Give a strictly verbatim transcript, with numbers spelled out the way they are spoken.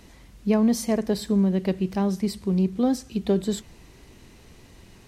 Hi ha una certa suma de capitals disponibles i tots es